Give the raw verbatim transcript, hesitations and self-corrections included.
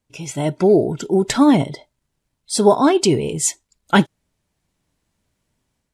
because they're bored or tired. So what I do is, I